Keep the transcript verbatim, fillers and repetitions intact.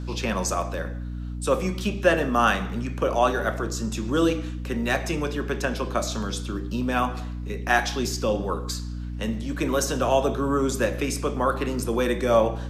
channels out there. So if you keep that in mind and you put all your efforts into really connecting with your potential customers through email, it actually still works. And you can listen to all the gurus that Facebook marketing is the way to go.